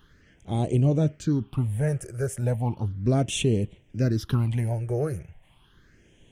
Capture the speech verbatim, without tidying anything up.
uh, in order to prevent this level of bloodshed that is currently ongoing.